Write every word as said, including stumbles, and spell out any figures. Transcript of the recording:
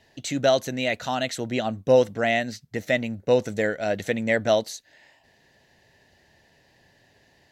two belts in the Iconics will be on both brands, defending both of their uh, defending their belts.